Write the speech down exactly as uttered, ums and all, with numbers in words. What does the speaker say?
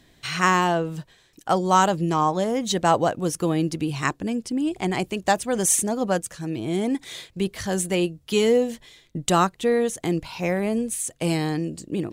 have a lot of knowledge about what was going to be happening to me. And I think that's where the Snugglebuds come in, because they give doctors and parents and, you know,